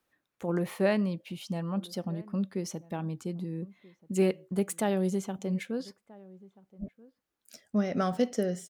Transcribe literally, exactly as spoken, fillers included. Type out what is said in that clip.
pour le fun et puis finalement tu t'es rendu compte que ça te permettait de d'e d'extérioriser certaines choses? Ouais, bah, en fait, heu, c